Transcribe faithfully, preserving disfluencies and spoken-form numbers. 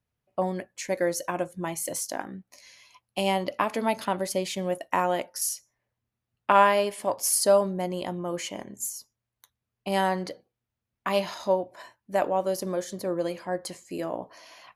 own triggers out of my system. And after my conversation with Alex, I felt so many emotions. And I hope that while those emotions are really hard to feel,